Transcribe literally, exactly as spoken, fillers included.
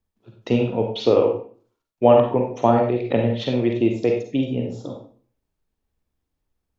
The thing observed, one could find a connection with his experience.